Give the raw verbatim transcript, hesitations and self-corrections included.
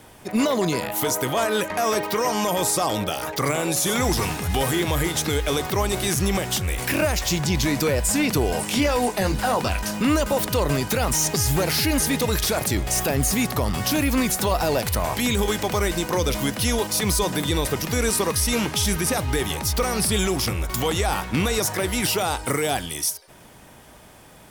На Луні фестиваль електронного саунда Transillusion. Боги магічної електроніки з Німеччини. Кращий діджей-дует світу К'яу енд Алберт. Неповторний транс з вершин світових чартів. Стань свідком чарівництва електро. Пільговий попередній продаж квитків сімсот дев'яносто чотири сорок сім шістдесят дев'ять. Transillusion. Твоя найяскравіша реальність.